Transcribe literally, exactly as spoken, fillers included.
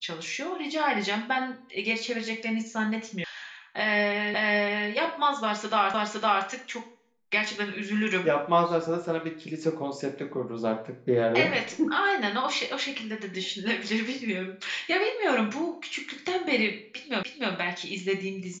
Çalışıyor. Rica edeceğim. Ben, eee, geri çevireceklerini hiç zannetmiyorum. Eee, yapmazlarsa da varsa da artık çok gerçekten üzülürüm. Yapmazlarsa da sana bir kilise konsepti kururuz artık bir yerde. Evet, aynen o şe o şekilde de düşünülebilir, bilmiyorum. Ya, bilmiyorum, bu küçüklükten beri bilmiyorum bilmiyorum belki izlediğim dizi